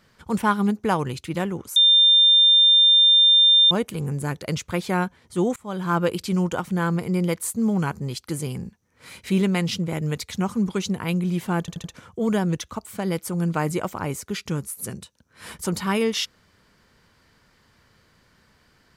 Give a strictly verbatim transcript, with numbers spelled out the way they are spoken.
und fahren mit Blaulicht wieder los. Reutlingen, sagt ein Sprecher, so voll habe ich die Notaufnahme in den letzten Monaten nicht gesehen. Viele Menschen werden mit Knochenbrüchen eingeliefert oder mit Kopfverletzungen, weil sie auf Eis gestürzt sind. Zum Teil